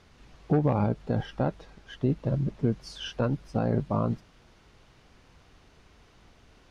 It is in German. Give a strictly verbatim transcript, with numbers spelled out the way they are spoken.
Oberhalb der Stadt steht der mittels Standseilbahn